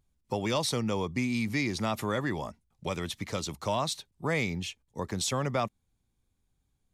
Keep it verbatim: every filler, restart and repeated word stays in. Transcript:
But we also know a B E V is not for everyone, whether it's because of cost, range, or concern about